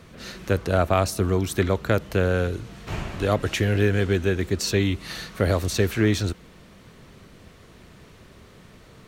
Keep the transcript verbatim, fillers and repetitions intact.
that I've asked the roads to look at uh, the opportunity maybe that they could see for health and safety reasons.